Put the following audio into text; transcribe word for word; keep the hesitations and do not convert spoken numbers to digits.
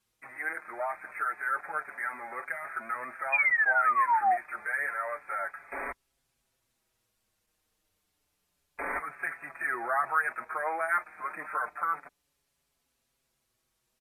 Units at Los Angeles Airport to be on the lookout for known felons flying in from Eastern Bay and L S X. Code sixty-two, robbery at the Prolapse, looking for a perp.